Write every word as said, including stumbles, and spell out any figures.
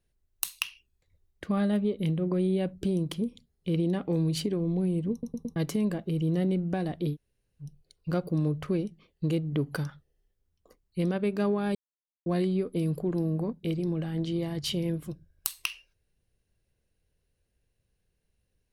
Twalabye endogoyi ya pinki erina omukira omweru ate nga erina n'ebbala e nga ku mutwe ng'edduka. Emabega waayo waliyo enkulungo eri mu langi ya kyenvu.